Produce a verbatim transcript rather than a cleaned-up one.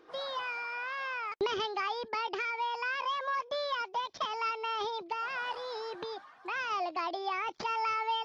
महंगाई बढ़ावेला रे मोदिया, देखेला नहीं गरीबी, बैलगाड़िया चलावे